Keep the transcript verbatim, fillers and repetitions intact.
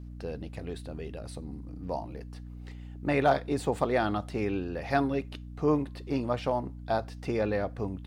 ni kan lyssna vidare som vanligt. Maila i så fall gärna till henrik punkt ingvarsson at telia punkt